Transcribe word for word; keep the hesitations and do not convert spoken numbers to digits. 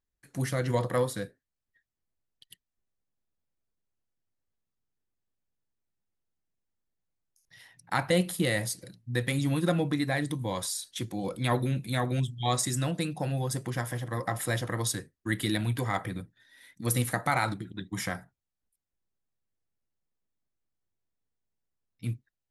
puxa ela de volta pra você. Até que é, depende muito da mobilidade do boss. Tipo, em algum, em alguns bosses não tem como você puxar a flecha pra, a flecha pra você, porque ele é muito rápido. E você tem que ficar parado pra poder puxar.